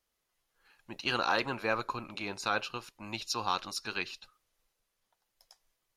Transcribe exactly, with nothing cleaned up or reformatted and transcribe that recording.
Mit ihren eigenen Werbekunden gehen Zeitschriften nicht so hart ins Gericht.